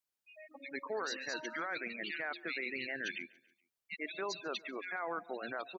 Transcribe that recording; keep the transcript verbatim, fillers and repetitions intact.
The chorus has a driving and captivating energy. It builds up to a powerful enough